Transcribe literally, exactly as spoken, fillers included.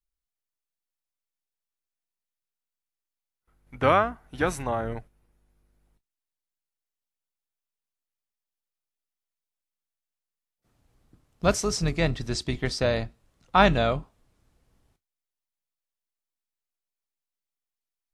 Да, я знаю. Let's listen again to the speaker say, I know.